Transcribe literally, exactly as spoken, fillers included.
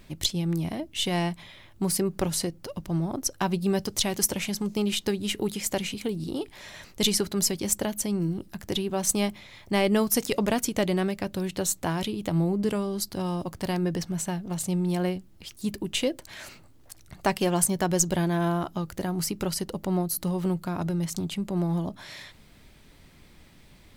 nepříjemně, že musím prosit o pomoc a vidíme to, třeba je to strašně smutné, když to vidíš u těch starších lidí, kteří jsou v tom světě ztracení a kteří vlastně najednou se ti obrací ta dynamika toho, že ta stáří, ta moudrost, o, o které my bychom se vlastně měli chtít učit, tak je vlastně ta bezbraná, která musí prosit o pomoc toho vnuka, aby mi s něčím pomohl.